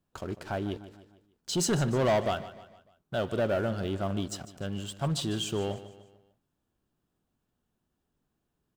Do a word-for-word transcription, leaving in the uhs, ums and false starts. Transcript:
考虑开业。其实很多老板，那我不代表任何一方立场，但是他们其实说，